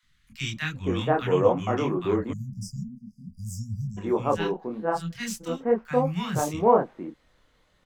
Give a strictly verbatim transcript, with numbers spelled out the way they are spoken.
কেইটা গৰম আৰু ৰ'দৰ দিন পাৰ কৰাৰ পিছত আজি অহা বৰষুণ যাক যথেষ্ট কাম্য আছিল।